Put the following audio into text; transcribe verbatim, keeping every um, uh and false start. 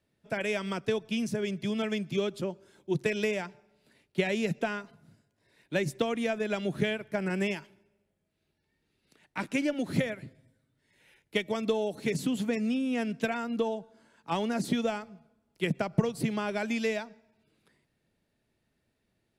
Tarea, Mateo quince, veintiuno al veintiocho, usted lea que ahí está la historia de la mujer cananea. Aquella mujer que cuando Jesús venía entrando a una ciudad que está próxima a Galilea,